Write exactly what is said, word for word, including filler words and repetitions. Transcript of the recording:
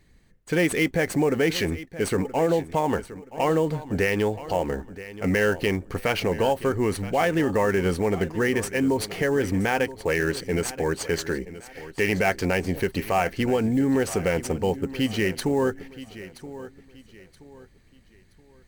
Today's Apex Motivation is from Arnold Palmer. Arnold Daniel Palmer, American professional golfer who is widely regarded as one of the greatest and most charismatic players in the sport's history. Dating back to nineteen fifty-five, he won numerous events on both the P G A Tour